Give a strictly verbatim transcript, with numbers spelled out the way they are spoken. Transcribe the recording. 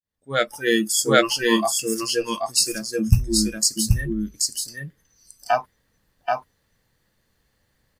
Quoi après, quoi après, genre artificiel, c'est exceptionnel, exceptionnel.